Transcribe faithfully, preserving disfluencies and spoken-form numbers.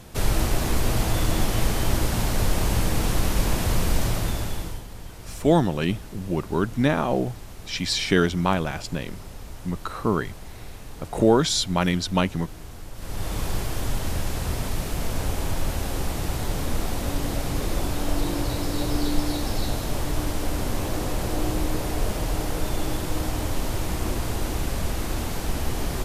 Formerly Woodward, now she shares my last name, McCurry. Of course, my name's Mike McCurry.